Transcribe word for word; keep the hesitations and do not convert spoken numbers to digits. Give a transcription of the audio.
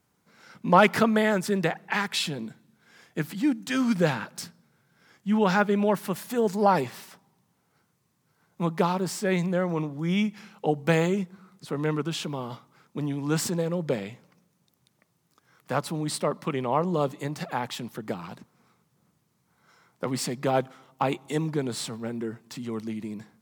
my commands into action, if you do that, you will have a more fulfilled life. And what God is saying there, when we obey, so remember the Shema, when you listen and obey, that's when we start putting our love into action for God. That we say, God, I am going to surrender to your leading.